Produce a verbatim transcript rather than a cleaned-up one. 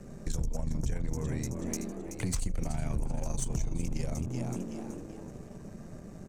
on first of January. Please keep an eye out on all our social media.